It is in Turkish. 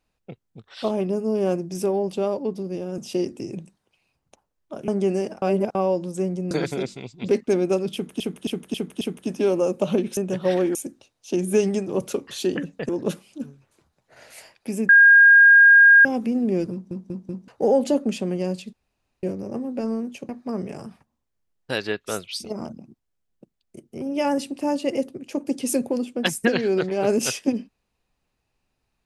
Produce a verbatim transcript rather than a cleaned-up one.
Aynen o yani, bize olacağı odur yani, şey değil. Ben gene aile ağ zenginler işte beklemeden uçup uçup uçup uçup uçup gidiyorlar, daha yüksekte hava yüksek. Şey, zengin oto şeyi yolu. Bizi ya bilmiyorum. O olacakmış ama gerçekten diyorlar, ama ben onu çok yapmam ya. Tercih etmez misin? Yani yani şimdi tercih etme çok da kesin konuşmak istemiyorum yani.